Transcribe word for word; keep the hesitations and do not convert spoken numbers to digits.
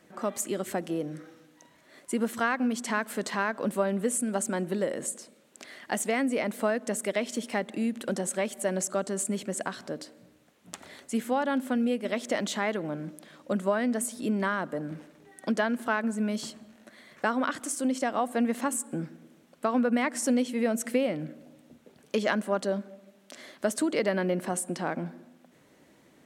Jakobs ihre Vergehen. Sie befragen mich Tag für Tag und wollen wissen, was mein Wille ist. Als wären sie ein Volk, das Gerechtigkeit übt und das Recht seines Gottes nicht missachtet. Sie fordern von mir gerechte Entscheidungen und wollen, dass ich ihnen nahe bin. Und dann fragen sie mich, warum achtest du nicht darauf, wenn wir fasten? Warum bemerkst du nicht, wie wir uns quälen? Ich antworte, was tut ihr denn an den Fastentagen?